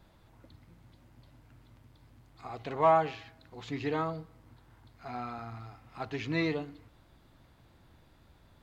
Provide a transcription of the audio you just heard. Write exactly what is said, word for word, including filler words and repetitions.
à Trabage, ao São Girão, à, à Tasneira.